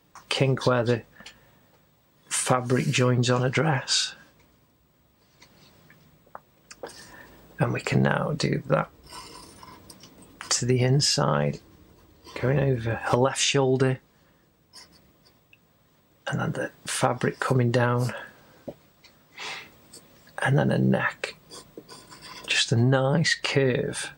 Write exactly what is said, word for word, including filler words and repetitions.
kink where the fabric joins on a dress. And we can now do that to the inside, going over her left shoulder, and then the fabric coming down, and then a neck, just a nice curve